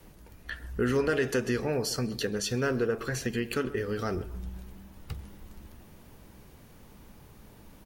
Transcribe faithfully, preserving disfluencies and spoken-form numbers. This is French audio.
Le journal est adhérent au Syndicat national de la presse agricole et rurale.